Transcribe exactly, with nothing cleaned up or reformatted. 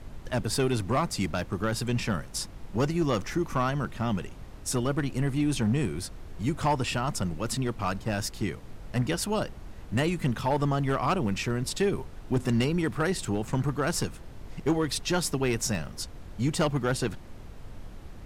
Episode is brought to you by Progressive Insurance. Whether you love true crime or comedy, celebrity interviews or news, you call the shots on what's in your podcast queue. And guess what? Now you can call them on your auto insurance too, with the Name Your Price tool from Progressive. It works just the way it sounds. You tell Progressive,